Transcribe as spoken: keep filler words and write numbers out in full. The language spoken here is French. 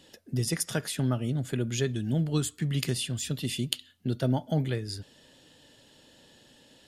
Des extractions marines ont fait l'objet de nombreuses publications scientifiques, notamment anglaises.